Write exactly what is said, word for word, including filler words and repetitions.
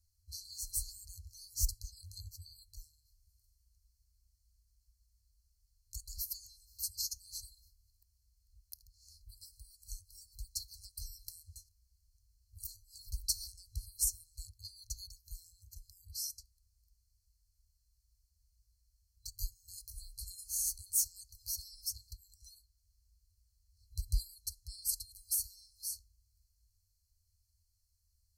Jesus had at least identified the profound frustration. Remembering that one particular comment, that one particular person that irritated them the most. Did they make their case inside themselves internally, prepared to bolster themselves?